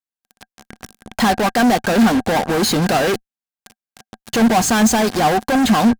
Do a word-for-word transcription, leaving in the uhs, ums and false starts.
泰國今日舉行國會選舉。中國山西有工廠